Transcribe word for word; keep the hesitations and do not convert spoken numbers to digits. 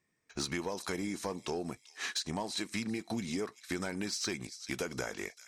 Сбивал в Корее фантомы, снимался в фильме «Курьер» в финальной сцене и так далее.